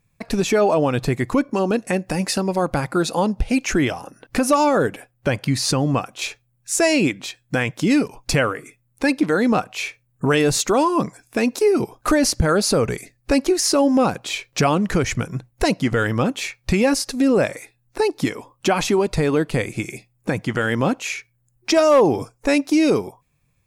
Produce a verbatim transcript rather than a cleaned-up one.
Back to the show, I want to take a quick moment and thank some of our backers on Patreon. Kazard, thank you so much. Sage, thank you. Terry, thank you very much. Rhea Strong, thank you. Chris Parasotti, thank you so much. John Cushman, thank you very much. Tiest Ville, thank you. Joshua Taylor Cahey, thank you very much. Joe, thank you.